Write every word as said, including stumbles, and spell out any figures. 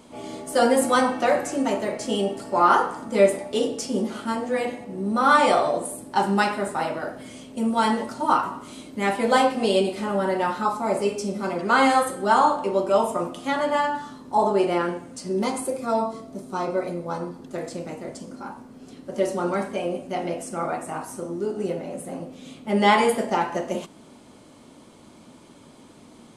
So in this one thirteen by thirteen cloth, there's eighteen hundred miles of microfiber in one cloth. Now if you're like me and you kind of want to know how far is eighteen hundred miles, well, it will go from Canada all the way down to Mexico, the fiber in one thirteen by thirteen cloth. But there's one more thing that makes Norwex absolutely amazing, and that is the fact that they